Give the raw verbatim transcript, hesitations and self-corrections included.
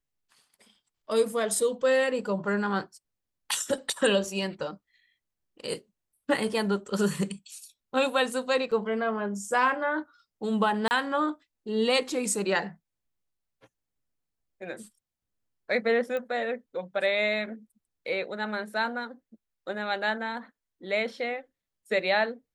Hoy fui al súper y compré una manzana. Lo siento. eh, es que ando tos. Hoy fui al súper y compré una manzana, un banano, leche y cereal. Bueno, hoy fui al súper, compré eh, una manzana, una banana, leche, cereal